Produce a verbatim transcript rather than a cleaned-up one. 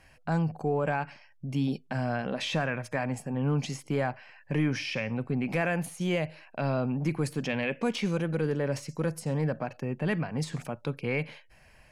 ancora di uh, lasciare l'Afghanistan e non ci stia riuscendo, quindi garanzie uh, di questo genere. Poi ci vorrebbero delle rassicurazioni da parte dei talebani sul fatto che